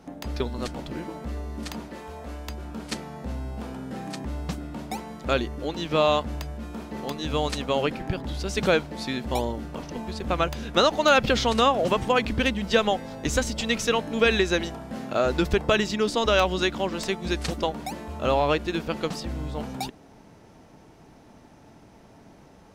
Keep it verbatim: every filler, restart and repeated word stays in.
Et on en apprend tous les jours. Allez, on y va. On y va, on y va, on récupère tout ça, c'est quand même, enfin, je trouve que c'est pas mal. Maintenant qu'on a la pioche en or, on va pouvoir récupérer du diamant. Et ça c'est une excellente nouvelle les amis. euh, Ne faites pas les innocents derrière vos écrans, je sais que vous êtes contents. Alors arrêtez de faire comme si vous vous en foutiez.